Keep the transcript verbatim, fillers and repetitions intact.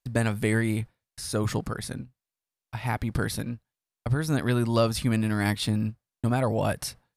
been a very social person, a happy person, a person that really loves human interaction no matter what.